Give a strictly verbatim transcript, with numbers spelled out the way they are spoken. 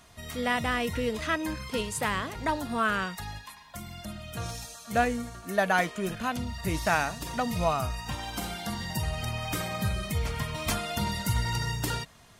là đài truyền thanh thị xã Đông Hòa. Đây là đài truyền thanh thị xã Đông Hòa.